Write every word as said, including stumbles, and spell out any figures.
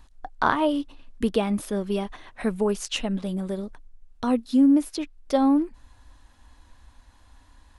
I, began Sylvia, her voice trembling a little. Are you Mister Doane?